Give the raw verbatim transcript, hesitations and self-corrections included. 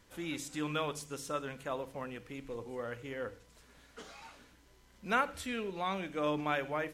feast, you'll know it's the Southern California people who are here. Not too long ago, my wife